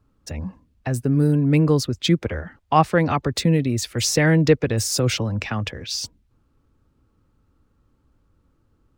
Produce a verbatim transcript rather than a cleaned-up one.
as the moon mingles with Jupiter, offering opportunities for serendipitous social encounters.